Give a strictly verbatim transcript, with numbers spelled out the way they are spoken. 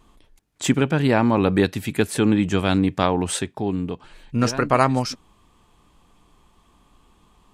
Ci prepariamo alla beatificazione di Giovanni Paolo secondo. Nos preparamos